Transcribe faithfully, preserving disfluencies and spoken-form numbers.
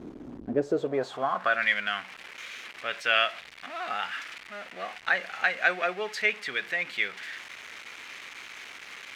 I guess this will be a swamp. I don't even know. But, uh, ah, well, I, I, I will take to it. Thank you.